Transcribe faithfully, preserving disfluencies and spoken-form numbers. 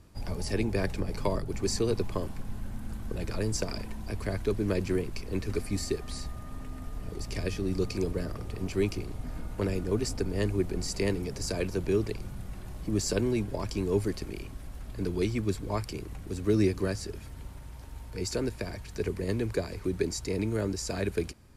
I was heading back to my car, which was still at the pump. When I got inside, I cracked open my drink and took a few sips. I was casually looking around and drinking when I noticed the man who had been standing at the side of the building. He was suddenly walking over to me, and the way he was walking was really aggressive. Based on the fact that a random guy who had been standing around the side of a